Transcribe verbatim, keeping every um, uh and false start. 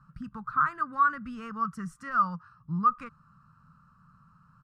people kind of want to be able to still look at